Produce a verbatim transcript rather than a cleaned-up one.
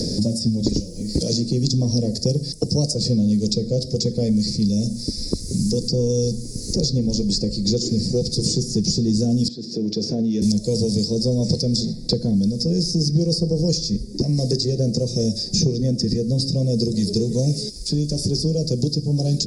Organizacji młodzieżowych. Azikiewicz ma charakter, opłaca się na niego czekać, poczekajmy chwilę, bo to też nie może być taki grzecznych chłopców, wszyscy przylizani, wszyscy uczesani jednakowo wychodzą, a potem czekamy. No to jest zbiór osobowości. Tam ma być jeden trochę szurnięty w jedną stronę, drugi w drugą, czyli ta fryzura, te buty pomarańczowe.